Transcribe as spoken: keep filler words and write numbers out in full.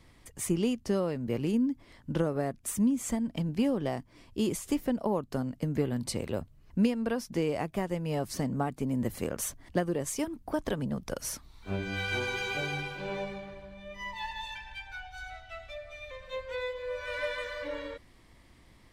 Silito en violín, Robert Smithson en viola y Stephen Orton en violonchelo. Miembros de Academy of Saint Martin in the Fields. La duración, cuatro minutos.